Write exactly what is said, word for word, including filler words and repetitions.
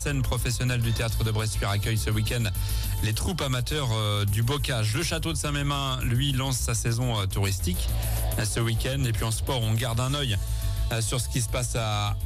Scène professionnelle du théâtre de Bressuire accueille ce week-end les troupes amateurs euh, du bocage. Le château de Saint-Mémin, lui, lance sa saison euh, touristique euh, ce week-end. Et puis en sport, on garde un œil euh, sur ce qui se passe à